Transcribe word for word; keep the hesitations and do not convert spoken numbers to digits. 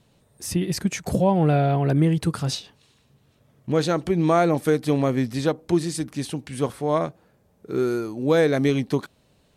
C'est, est-ce que tu crois en la, en la méritocratie ? Moi, j'ai un peu de mal, en fait. On m'avait déjà posé cette question plusieurs fois. Euh, ouais, la méritocratie.